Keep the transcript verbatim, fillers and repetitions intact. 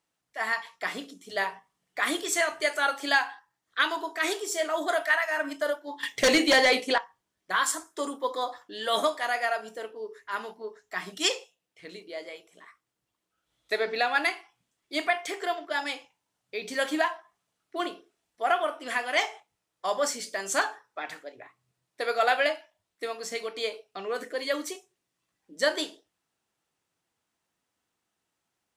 ताहा काहे की थिला काहे की से अत्याचार थिला आमको काहे की से लौहर कारागार भीतर को ठेली दिया जाइथिला दासत्व रूपक लौह कारागार भीतर को आमको काहे की ठेली दिया जाइथिला तेबे पिला माने ये पाठ्यक्रम को आमे एठी रखिबा पुनी परवर्ती भाग रे अवशिष्टांश पाठ करिबा तेबे गला बेले तुमको से गोटे अनुरोध करि जाउची जदि